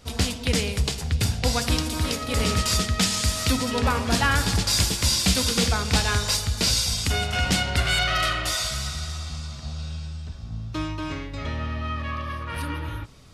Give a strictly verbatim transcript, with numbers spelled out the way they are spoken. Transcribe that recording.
kikiri, owa kiki kikiri, tugumu bambara, tugumu bambara.